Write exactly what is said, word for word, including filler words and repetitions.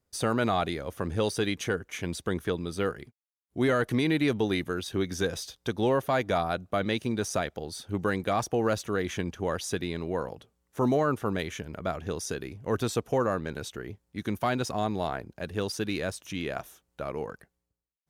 sermon audio from Hill City Church in Springfield, Missouri. We are a community of believers who exist to glorify God by making disciples who bring gospel restoration to our city and world. For more information about Hill City or to support our ministry, you can find us online at hill city s g f dot org.